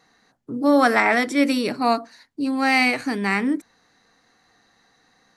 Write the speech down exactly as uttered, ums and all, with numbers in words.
不过我来了这里以后，因为很难